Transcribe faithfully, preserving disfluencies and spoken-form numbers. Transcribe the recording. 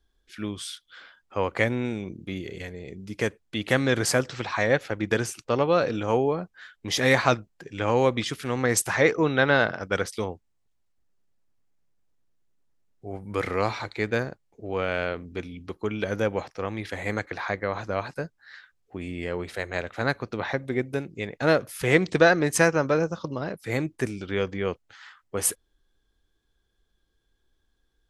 فلوس. هو كان بي يعني دي كانت بيكمل رسالته في الحياة، فبيدرس للطلبة اللي هو مش أي حد، اللي هو بيشوف إن هم يستحقوا إن أنا أدرس لهم. وبالراحة كده وبكل أدب واحترام يفهمك الحاجة واحدة واحدة، وي- ويفهمها لك. فأنا كنت بحب جدا، يعني أنا فهمت بقى من ساعة لما بدأت أخد معاه، فهمت الرياضيات. بس